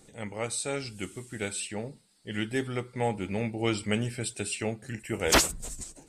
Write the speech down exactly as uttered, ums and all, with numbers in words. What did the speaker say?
Un brassage de populations et le développement de nombreuses manifestations culturelles.